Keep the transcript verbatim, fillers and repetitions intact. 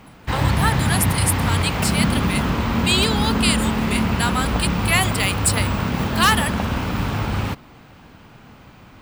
बहुधा दूरस्थ स्थानिक क्षेत्रमे पी यू ओ के रूपमे नामांकित कयल जाइत छै, कारण